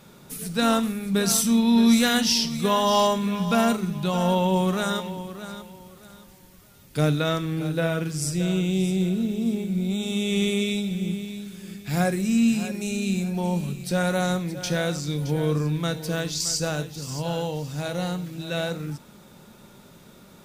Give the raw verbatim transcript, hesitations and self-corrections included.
رفتم به سویش گام بردارم، قلم لرزی حریمی محترم که از حرمتش صدها حرم لرز.